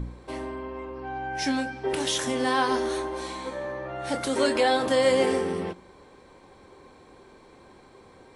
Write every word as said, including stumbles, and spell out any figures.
Je me cacherai là à te regarder.